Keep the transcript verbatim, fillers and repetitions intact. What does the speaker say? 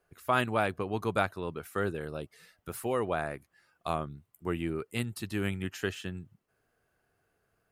like find W A G, but we'll go back a little bit further. Like before W A G, um, were you into doing nutrition